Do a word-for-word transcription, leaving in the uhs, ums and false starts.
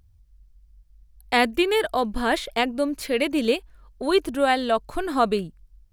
এদ্দিনের অভ্যাস একদম ছেড়ে দিলে উইথড্রয়াল লক্ষণ হবেই